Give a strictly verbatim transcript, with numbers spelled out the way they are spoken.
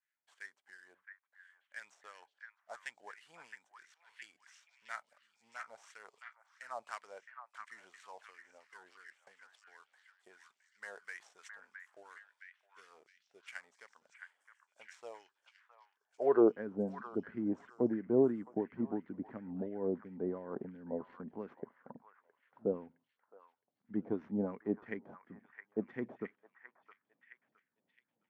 states, period. And so I think what he means is peace, not not necessarily. And on top of that, Confucius is also, you know, very, very famous for his merit-based system for the the Chinese government. And so order, as in the peace, or the ability for people to become more than they are in their most simplistic form. So, because, you know, it takes it takes the